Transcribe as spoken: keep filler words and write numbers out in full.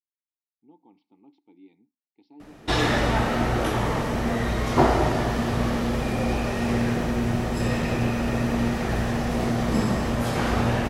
No consta en l'expedient que s'hagi...